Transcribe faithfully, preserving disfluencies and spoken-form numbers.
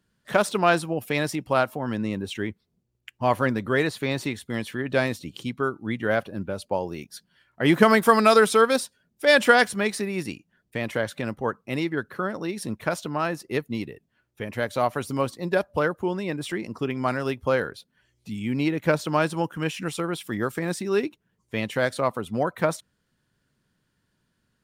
customizable fantasy platform in the industry, offering the greatest fantasy experience for your dynasty, keeper, redraft, and best ball leagues. Are you coming from another service? Fantrax makes it easy. Fantrax can import any of your current leagues and customize if needed. Fantrax offers the most in-depth player pool in the industry, including minor league players. Do you need a customizable commissioner service for your fantasy league? Fantrax offers more custom